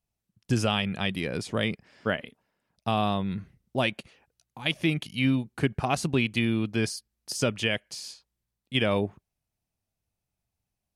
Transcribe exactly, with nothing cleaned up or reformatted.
design ideas, right? Right. Um, like, I think you could possibly do this subject, you know,